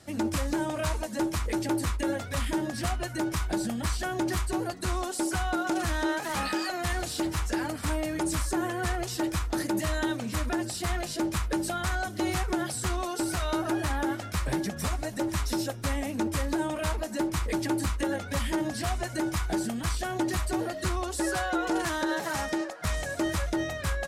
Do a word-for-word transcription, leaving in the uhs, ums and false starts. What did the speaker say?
این دلم را بده یکم تو دلت به هم جا بده از اوناشم که تو رو دوست دارم نمیشه تنهایی بی تو سر نمیشه آخه دلم یه بچه میشه به تو علاقه محسوس دارم اگه پا بده چشات به این دلم را بده یکم تو دلت به هم جا بده از اوناشم که تو رو دوست دارم